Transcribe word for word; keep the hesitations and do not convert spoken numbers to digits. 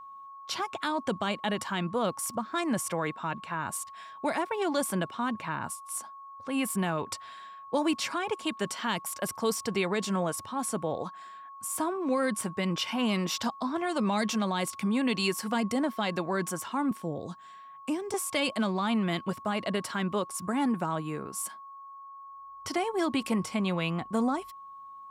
Check out the Bite at a Time Books Behind the Story podcast, wherever you listen to podcasts. Please note, while we try to keep the text as close to the original as possible, some words have been changed to honor the marginalized communities who've identified the words as harmful, and to stay in alignment with Bite at a Time Books' brand values. Today we'll be continuing the life